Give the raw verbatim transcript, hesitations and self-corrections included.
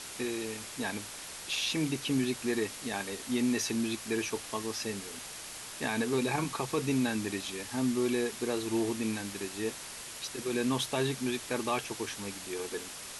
Eee, yani şimdiki müzikleri yani yeni nesil müzikleri çok fazla sevmiyorum. Yani böyle hem kafa dinlendirici hem böyle biraz ruhu dinlendirici. İşte böyle nostaljik müzikler daha çok hoşuma gidiyor benim.